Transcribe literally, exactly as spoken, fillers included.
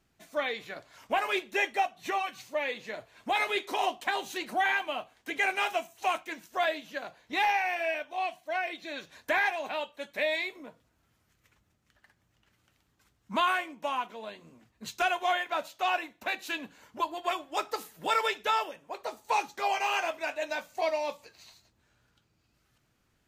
Frazier? Why don't we dig up George Frazier? Why don't we call Kelsey Grammer to get another fucking Frazier? Yeah, more Fraziers. That'll help the team. Mind-boggling. Instead of worrying about starting pitching, what, what, what the, what are we doing? What the fuck's going on up in that, in that front office?